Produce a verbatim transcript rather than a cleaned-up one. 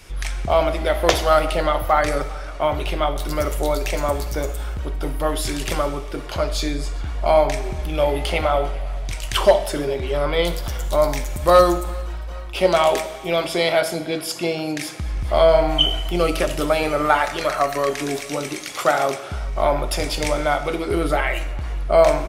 Um, I think that first round he came out fire. Um, he came out with the metaphors. He came out with the with the verses. He came out with the punches. Um, you know, he came out talk to the nigga. You know what I mean? Um, Verb came out. You know what I'm saying? Had some good schemes. Um, you know, he kept delaying a lot. You know how Verb do, want to get the crowd um, attention and whatnot. But it was it was alright. Um,